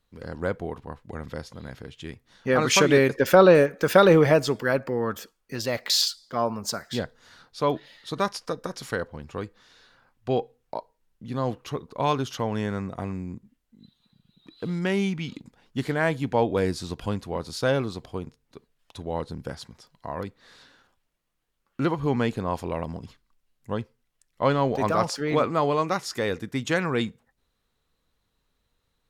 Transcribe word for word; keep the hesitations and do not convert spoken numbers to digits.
uh, Redboard were, were investing in F S G. Yeah, and but sure, the, the fella the fella who heads up Redboard is ex Goldman Sachs. Yeah, so so that's that, that's a fair point, right? But uh, you know, tr- all this thrown in, and, and maybe you can argue both ways. There's a point towards a sale. There's a point th- towards investment. All right, Liverpool make an awful lot of money, right? I know they on that really. well, no, well on that scale, they, they generate